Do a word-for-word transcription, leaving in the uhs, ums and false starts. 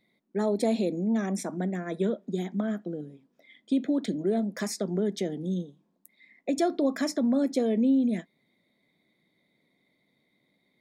เราจะเห็นงานสัมมนาเยอะแยะมากเลยที่พูดถึงเรื่อง customer journey ไอ้เจ้าตัว customer journey เนี่ย